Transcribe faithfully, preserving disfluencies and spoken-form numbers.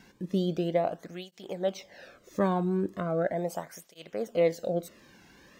the data, read the image from our M S Access database. It is also